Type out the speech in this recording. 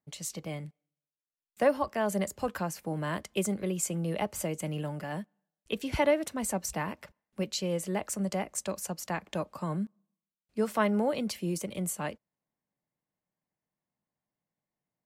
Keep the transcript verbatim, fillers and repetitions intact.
interested in. Though Hot Girls in its podcast format isn't releasing new episodes any longer, if you head over to my Substack, which is lex on the decks dot substack dot com, you'll find more interviews and insight